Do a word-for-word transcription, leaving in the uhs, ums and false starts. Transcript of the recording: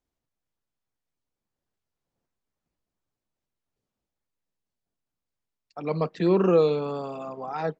لما الطيور آه، وقعت